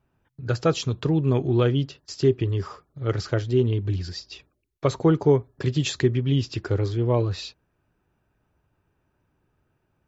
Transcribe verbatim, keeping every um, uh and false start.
достаточно трудно уловить степень их расхождения и близости. Поскольку критическая библеистика развивалась